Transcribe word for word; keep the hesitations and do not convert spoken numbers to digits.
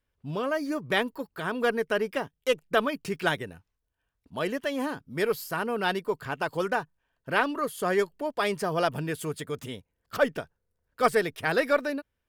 मलाई यो ब्याङ्कको काम गर्ने तरिका एकदमै ठिक लागेन। मैले त यहाँ मेरो सानो नानीको खाता खोल्दा राम्रो सहयोग पो पाइन्छ होला भन्ने सोचेको थिएँ। खै त, कसैले ख्यालै गर्दैन!